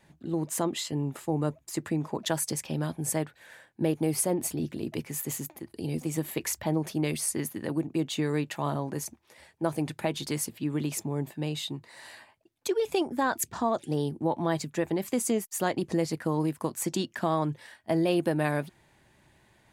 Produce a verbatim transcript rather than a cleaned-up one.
Lord Sumption, former Supreme Court Justice, came out and said made no sense legally because this is, you know, these are fixed penalty notices, that there wouldn't be a jury trial. There's nothing to prejudice if you release more information. Do we think that's partly what might have driven, if this is slightly political, we've got Sadiq Khan, a Labour mayor of